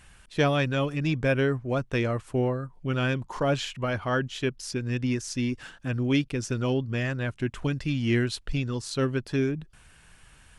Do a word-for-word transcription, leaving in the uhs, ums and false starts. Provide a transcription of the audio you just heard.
Shall I know any better what they are for, when I am crushed by hardships and idiocy, and weak as an old man after twenty years' penal servitude?